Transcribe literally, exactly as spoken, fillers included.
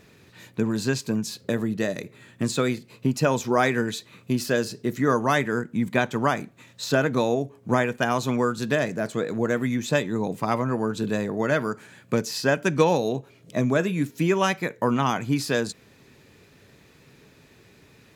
the resistance every day. And so he, he tells writers, he says, if you're a writer, you've got to write. Set a goal, write a thousand words a day. That's what, whatever you set your goal, five hundred words a day or whatever. But set the goal, and whether you feel like it or not, he says,